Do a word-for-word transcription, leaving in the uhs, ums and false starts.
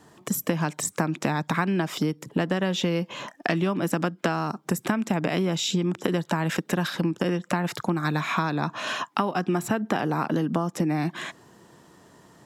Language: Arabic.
تستاهل تستمتع، تعنفت لدرجة اليوم إذا بدها تستمتع بأي شيء ما بتقدر تعرف ترخم، ما بتقدر تعرف تكون على حالها، أو قد ما صدق العقل الباطني